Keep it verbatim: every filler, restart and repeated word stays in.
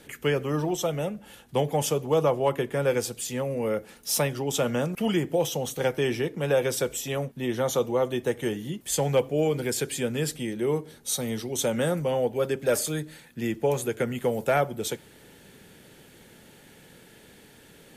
Occupé à deux jours semaine, donc on se doit d'avoir quelqu'un à la réception euh, cinq jours semaine. Tous les postes sont stratégiques, mais la réception, les gens se doivent d'être accueillis. Puis si on n'a pas une réceptionniste qui est là cinq jours semaine, ben on doit déplacer les postes de commis comptable ou de secrétaire.